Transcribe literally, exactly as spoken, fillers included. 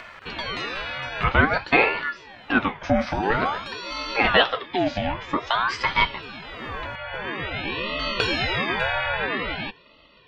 The very caves are the crucial route. They make it easier for things to happen.